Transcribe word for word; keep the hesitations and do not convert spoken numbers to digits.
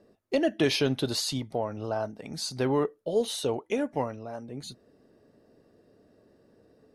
In addition to the seaborne landings, there were also airborne landings.